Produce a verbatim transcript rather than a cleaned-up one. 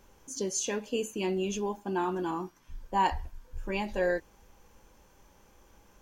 to showcase the unusual phenomena that Panther